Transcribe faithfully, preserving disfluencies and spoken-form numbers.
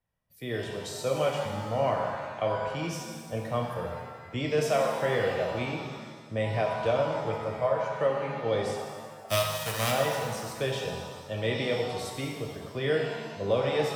fears which so much mar our peace and comfort. Be this our prayer, that we may have done with the harsh, croaking voice of surmise and suspicion, and may be able to speak with the clear, melodious